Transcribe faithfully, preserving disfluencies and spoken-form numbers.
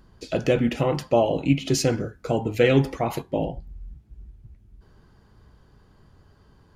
a debutante ball each December called the Veiled Prophet Ball.